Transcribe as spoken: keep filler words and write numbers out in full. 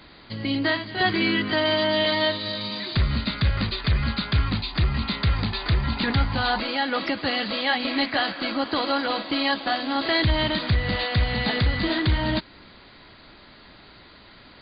Sin despedirte, yo no sabía lo que perdía y me castigo todos los días al no tenerte.